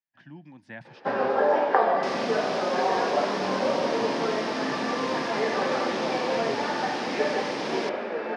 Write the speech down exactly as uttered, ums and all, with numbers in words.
klugen und sehr verständlichen.